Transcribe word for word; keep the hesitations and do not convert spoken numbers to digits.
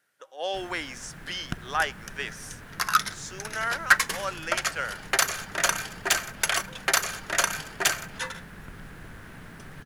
Always be like this. Sooner or later,